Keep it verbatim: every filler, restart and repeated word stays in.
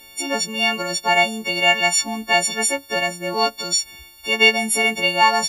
los miembros para integrar las juntas receptoras de votos, que deben ser entregadas